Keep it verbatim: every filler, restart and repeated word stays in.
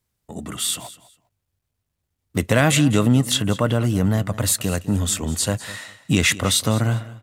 u brusu. Vitráží dovnitř dopadaly jemné paprsky letního slunce, jež prostor